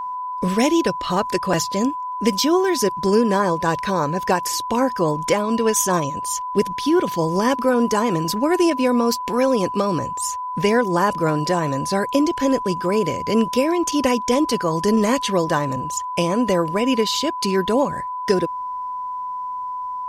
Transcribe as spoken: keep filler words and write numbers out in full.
Ready to pop the question? The jewelers at Blue Nile dot com have got sparkle down to a science with beautiful lab-grown diamonds worthy of your most brilliant moments. Their lab-grown diamonds are independently graded and guaranteed identical to natural diamonds, and they're ready to ship to your door. Go to